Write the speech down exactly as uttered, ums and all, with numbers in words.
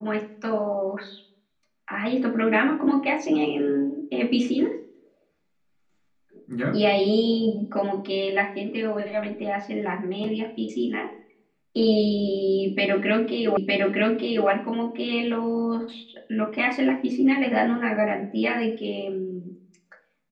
como estos, hay estos programas como que hacen en eh, piscinas. ¿Ya? Y ahí como que la gente obviamente hace las medias piscinas y pero creo que igual, pero creo que igual como que los los que hacen las piscinas les dan una garantía de que mm,